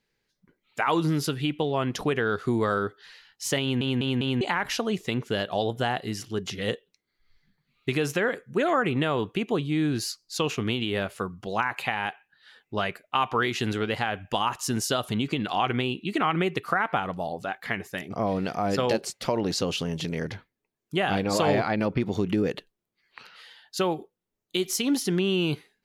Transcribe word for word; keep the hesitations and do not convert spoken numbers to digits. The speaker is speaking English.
thousands of people on Twitter who are saying they actually think that all of that is legit. Because there, we already know people use social media for black hat like operations where they had bots and stuff, and you can automate you can automate the crap out of all of that kind of thing. Oh no, I, so, that's totally socially engineered. Yeah, I know. So, I, I know people who do it. So it seems to me